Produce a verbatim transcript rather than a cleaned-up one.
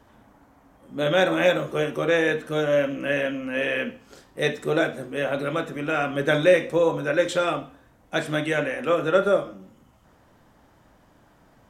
מהר מהר קורא את קולת הקדמת תפילה, מדלג פה, מדלג שם, עד שמגיע ל... לא, זה לא טוב.